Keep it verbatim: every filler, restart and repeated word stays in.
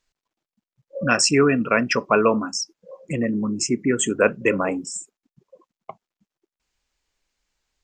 Nació en Rancho Palomas, en el municipio Ciudad de Maiz.